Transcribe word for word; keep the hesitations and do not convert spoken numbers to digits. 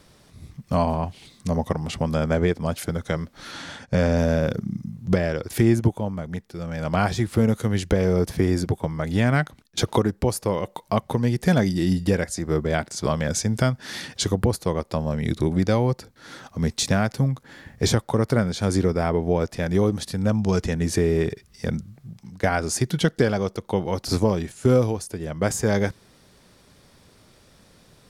a, nem akarom most mondani a nevét, a nagyfőnököm e, bejelölt Facebookon, meg mit tudom én, a másik főnököm is bejelölt Facebookon, meg ilyenek, és akkor itt posztol, ak- akkor még itt tényleg így, így gyerekcipőbe járt ez valamilyen szinten, és akkor posztolgattam valami YouTube videót, amit csináltunk, és akkor ott rendesen az irodában volt ilyen, jó, most nem volt ilyen izé, ilyen gáz a szitu, csak tényleg ott, akkor, ott az valahogy fölhozta egy ilyen beszélget,